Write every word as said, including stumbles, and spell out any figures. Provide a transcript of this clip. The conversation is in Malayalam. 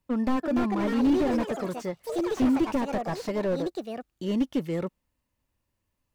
ഉണ്ടാക്കുന്ന മലിനീകരണത്തെ കുറിച്ച് ചിന്തിക്കാത്ത കർഷകരോട് എനിക്ക് വെറുപ്പ്.